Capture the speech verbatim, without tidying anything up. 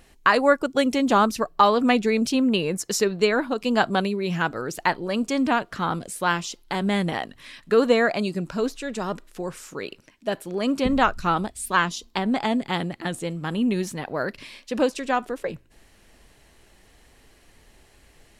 I work with LinkedIn Jobs for all of my dream team needs, so they're hooking up money rehabbers at linkedin.com slash MNN. Go there and you can post your job for free. That's linkedin.com slash MNN, as in Money News Network, to post your job for free.